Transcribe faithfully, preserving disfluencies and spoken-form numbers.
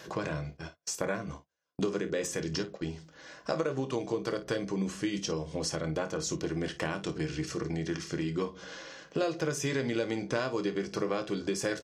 quaranta. Strano. Dovrebbe essere già qui. Avrà avuto un contrattempo in ufficio o sarà andata al supermercato per rifornire il frigo. L'altra sera mi lamentavo di aver trovato il deserto